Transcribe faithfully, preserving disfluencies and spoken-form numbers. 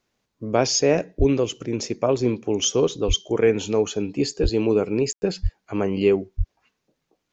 Va ser un dels principals impulsors dels corrents noucentistes i modernistes a Manlleu.